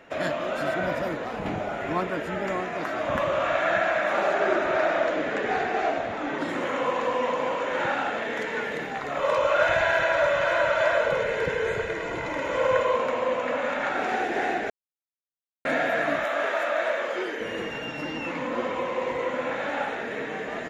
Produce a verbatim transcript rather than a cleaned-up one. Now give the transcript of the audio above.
Aguanta, chingada, aguanta.